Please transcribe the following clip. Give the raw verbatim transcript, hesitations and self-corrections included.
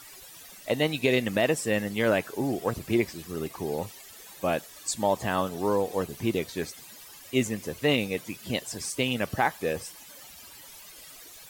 And then you get into medicine, and you're like, ooh, orthopedics is really cool. But small town, rural orthopedics just isn't a thing. It, you can't sustain a practice.